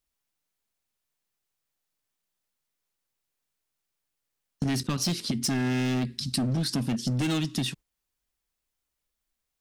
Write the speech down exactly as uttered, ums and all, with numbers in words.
Des sportifs qui te, qui te boostent en fait, qui te donnent envie de te suivre.